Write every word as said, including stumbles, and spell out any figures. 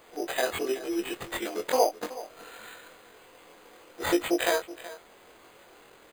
will cancel the images you see on the top. The six will cancel